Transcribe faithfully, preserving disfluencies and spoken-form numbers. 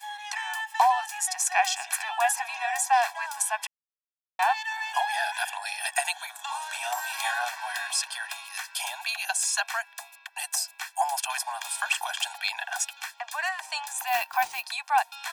through all of these discussions. And Wes, have you noticed that with the subject? Oh yeah, definitely. I, I think we've moved beyond the era where security can be a separate. It's almost always one of the first questions being asked. And one of the things that, Karthik, you brought